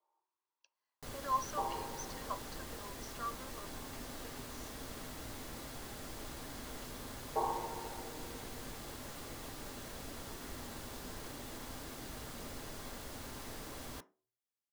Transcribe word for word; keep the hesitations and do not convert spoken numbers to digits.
It also aims to help to build stronger local communities.